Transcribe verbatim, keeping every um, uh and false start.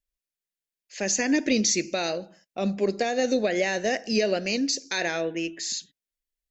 Façana principal amb portada dovellada i elements heràldics.